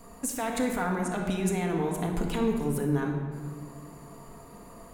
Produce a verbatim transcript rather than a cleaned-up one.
Factory farmers abuse animals and put chemicals in them.